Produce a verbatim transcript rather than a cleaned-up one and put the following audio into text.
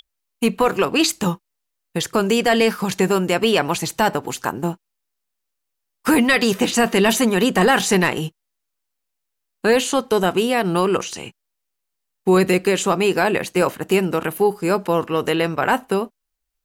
Y por lo visto, escondida lejos de donde habíamos estado buscando. ¿Qué narices hace la señorita Larsen ahí? Eso todavía no lo sé. Puede que su amiga le esté ofreciendo refugio por lo del embarazo,